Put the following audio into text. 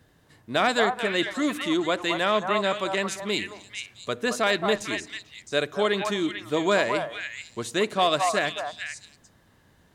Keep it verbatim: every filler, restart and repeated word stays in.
Neither can they prove to you what they now bring up against me. But this I admit to you, that according to the way, which they call a sect,